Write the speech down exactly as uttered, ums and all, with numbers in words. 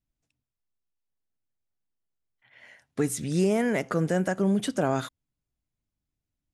Pues bien, contenta con mucho trabajo.